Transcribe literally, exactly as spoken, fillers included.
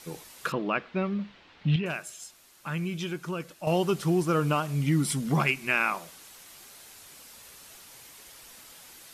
Collect them? Yes! I need you to collect all the tools that are not in use right now!